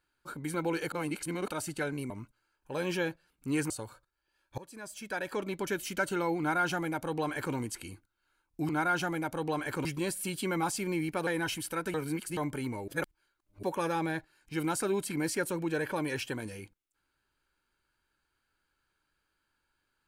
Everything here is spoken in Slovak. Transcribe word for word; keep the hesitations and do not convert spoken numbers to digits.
by sme boli ekonomicky trasiteľným. Lenže nie sme soch. Hoci nás číta rekordný počet čitateľov, narážame na problém ekonomický. Už narážame na problém ekonomický. Už dnes cítime masívny výpadok aj našim strategickým príjmov. Pokladáme, že v nasledujúcich mesiacoch bude reklamy ešte menej.